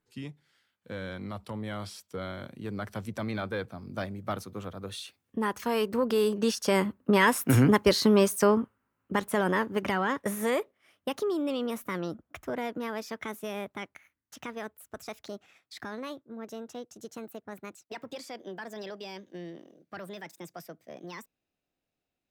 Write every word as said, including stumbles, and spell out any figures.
Natomiast jednak ta witamina D tam daje mi bardzo dużo radości. Na twojej długiej liście miast mhm. na pierwszym miejscu Barcelona wygrała z jakimi innymi miastami, które miałeś okazję tak ciekawie od podszewki szkolnej, młodzieńczej czy dziecięcej poznać? Ja po pierwsze bardzo nie lubię porównywać w ten sposób miast.